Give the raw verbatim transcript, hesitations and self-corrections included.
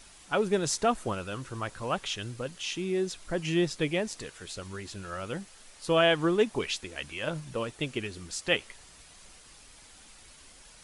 I was going to stuff one of them for my collection, but she is prejudiced against it for some reason or other, so I have relinquished the idea, though I think it is a mistake.